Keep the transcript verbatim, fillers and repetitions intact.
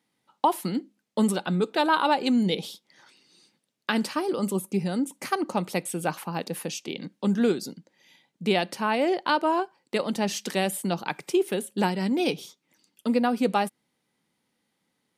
offen, unsere Amygdala aber eben nicht. Ein Teil unseres Gehirns kann komplexe Sachverhalte verstehen und lösen. Der Teil aber, der unter Stress noch aktiv ist, leider nicht. Und genau hier beißt